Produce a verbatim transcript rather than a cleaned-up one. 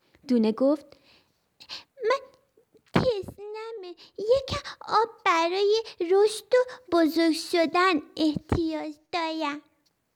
دونه گفت من تشنمه، یکم آب برای رشد و بزرگ شدن احتیاج دارم.